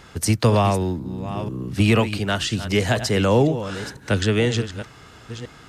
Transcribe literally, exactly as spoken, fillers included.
citoval výroky našich dehateľov, takže viem, že